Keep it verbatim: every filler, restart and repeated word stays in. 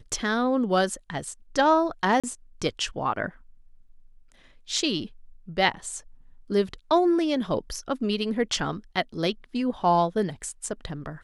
The town was as dull as ditch water. She, Bess, lived only in hopes of meeting her chum at Lakeview Hall the next September.